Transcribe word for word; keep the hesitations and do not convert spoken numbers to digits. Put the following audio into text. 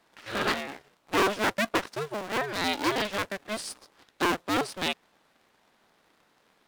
Euh, je vois pas partout non plus, mais elle, elle joue un peu plus en pause, mais